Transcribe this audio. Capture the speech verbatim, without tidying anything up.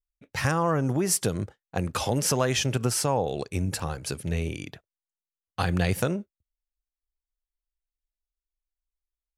power and wisdom, and consolation to the soul in times of need. I'm Nathan.